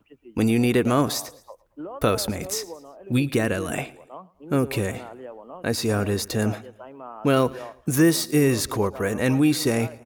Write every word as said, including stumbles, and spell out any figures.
when you need it most. Postmates, we get L A. Okay, I see how it is, Tim. Well, this is corporate, and we say,